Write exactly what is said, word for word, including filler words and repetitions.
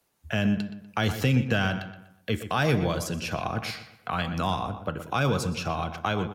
And I think that if I was in charge, I'm not, but if I was in charge, I would